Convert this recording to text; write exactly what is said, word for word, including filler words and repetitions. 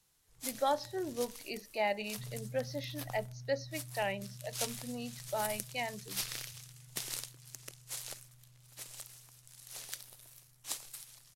The Gospel book is carried in procession at specific times, accompanied by candles.